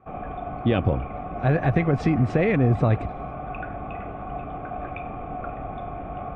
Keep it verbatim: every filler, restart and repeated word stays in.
Yeah, Paul. I, I think what Seaton's saying is like,